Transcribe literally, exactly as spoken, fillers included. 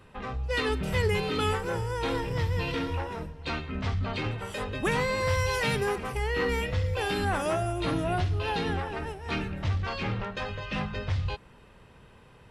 Little Kelly Moore, well, little Kelly Moore.